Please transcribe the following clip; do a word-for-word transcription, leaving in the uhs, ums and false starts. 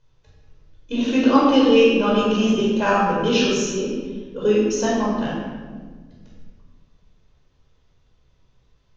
Il fut enterré dans l'église des Carmes Déchaussés, rue Saint-Quentin.